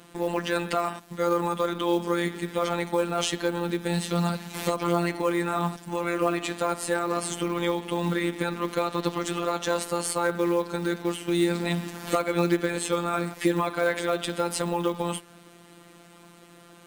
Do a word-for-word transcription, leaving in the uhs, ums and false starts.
Vom urgenta pe următoare două proiecte, plaja Nicolina și Căminul de Pensionari. La plaja Nicolina vom relua licitația la sfârșitul lunii octombrie pentru ca toată procedura aceasta să aibă loc în decursul iernii. La Căminul de Pensionari, firma care a creat licitația Moldoconstrucții